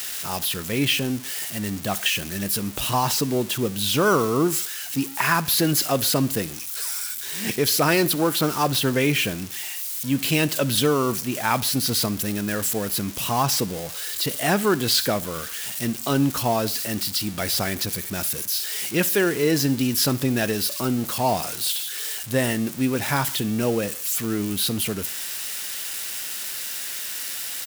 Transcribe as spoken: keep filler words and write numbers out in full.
observation and induction. And it's impossible to observe the absence of something. If science works on observation, you can't observe the absence of something, and therefore it's impossible to ever discover an uncaused entity by scientific methods. If there is indeed something that is uncaused, then we would have to know it through some sort of